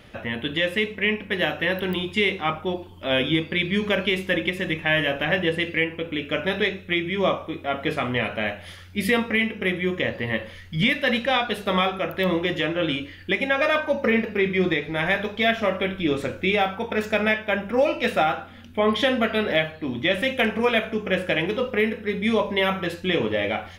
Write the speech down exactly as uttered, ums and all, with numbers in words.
हैं। तो जैसे ही प्रिंट पे जाते हैं तो नीचे आपको ये प्रीव्यू करके इस तरीके से दिखाया जाता है। जैसे ही प्रिंट पे क्लिक करते हैं तो एक प्रीव्यू आपको आपके सामने आता है, इसे हम प्रिंट प्रीव्यू कहते हैं। ये तरीका आप इस्तेमाल करते होंगे जनरली, लेकिन अगर आपको प्रिंट प्रीव्यू देखना है तो क्या शॉर्टकट की हो सकती है, आपको प्रेस करना है कंट्रोल के साथ फंक्शन बटन एफ टू। जैसे कंट्रोल एफ टू प्रेस करेंगे तो प्रिंट प्रीव्यू अपने आप डिस्प्ले हो जाएगा।